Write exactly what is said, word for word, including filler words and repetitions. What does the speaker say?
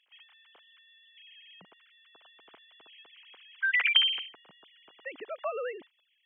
Thank you for following.